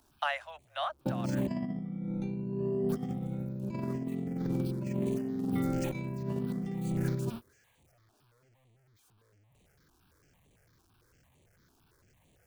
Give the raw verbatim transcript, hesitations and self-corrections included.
I hope not, daughter.